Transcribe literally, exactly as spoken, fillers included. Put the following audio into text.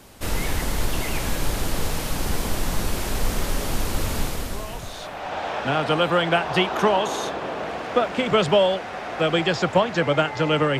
Now delivering that deep cross, but keeper's ball. They'll be disappointed with that delivery.